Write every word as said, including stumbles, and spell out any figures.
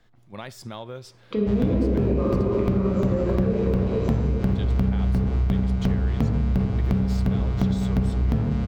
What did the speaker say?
When I smell this, I'm expecting this to be just absolute biggest cherries because the smell is just so sweet.